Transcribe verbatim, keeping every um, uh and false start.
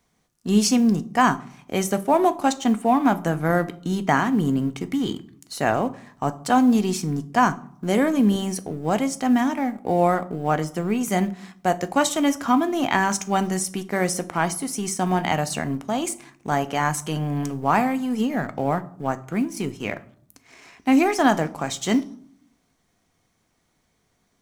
이십니까 is the formal question form of the verb 이다, meaning to be. So, 어쩐 일이십니까 literally means what is the matter or what is the reason, but the question is commonly asked when the speaker is surprised to see someone at a certain place, like asking, why are you here? Or what brings you here? Now here's another question.